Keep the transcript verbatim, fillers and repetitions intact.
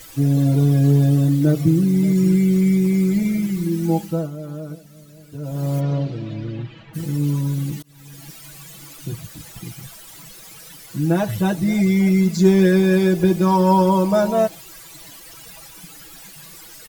Nabi Muqaddar نه خدیجه به دامن